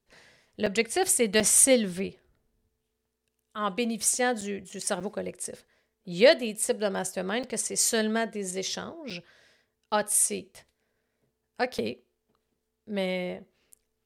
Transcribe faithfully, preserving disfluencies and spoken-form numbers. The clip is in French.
L'objectif, c'est de s'élever en bénéficiant du, du cerveau collectif. Il y a des types de mastermind que c'est seulement des échanges hot seat. OK, mais